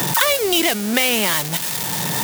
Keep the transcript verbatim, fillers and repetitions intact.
I need a man.